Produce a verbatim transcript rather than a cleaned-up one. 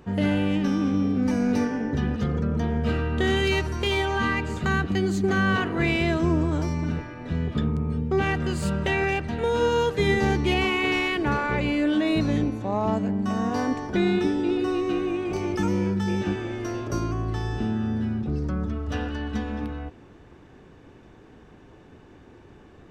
Do you feel like something's not real? Let the spirit move you again. Are you leaving for the country?